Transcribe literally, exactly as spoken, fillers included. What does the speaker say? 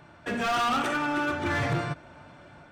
जाना